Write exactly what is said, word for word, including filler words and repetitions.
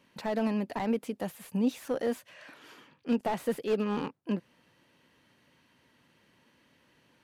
Entscheidungen mit einbezieht, dass es nicht so ist und dass es eben ein